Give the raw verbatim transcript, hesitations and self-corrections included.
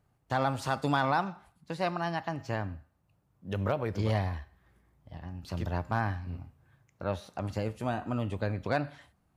dalam satu malam itu saya menanyakan jam. Jam berapa itu, Pak? Iya, ya kan, jam Kita. berapa. Hmm. Terus Amis Gaib cuma menunjukkan itu kan,